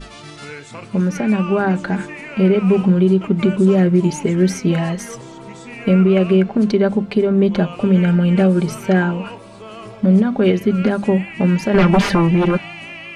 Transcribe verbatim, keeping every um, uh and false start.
Omusana gwaka era ebbugumu liri ku diguli abiri Celsius. Embuyaga ekuntira ku kilomita kkumi na mwenda buli ssaawa. Mu nnaku eziddako omusana gusuubirwa.